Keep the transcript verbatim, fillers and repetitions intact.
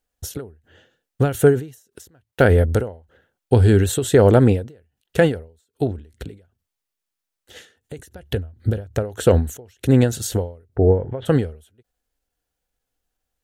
känslor, varför viss smärta är bra och hur sociala medier kan göra oss olyckliga. Experterna berättar också om forskningens svar på vad som gör oss lyckliga.